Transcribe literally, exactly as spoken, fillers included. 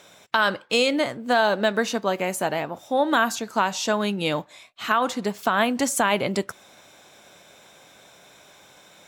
Um, in the membership, like I said, I have a whole masterclass showing you how to define, decide, and declare